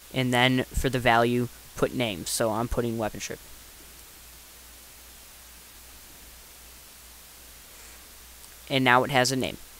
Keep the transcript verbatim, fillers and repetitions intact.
and then for the value, put names. So I'm putting weapon strip. And now it has a name.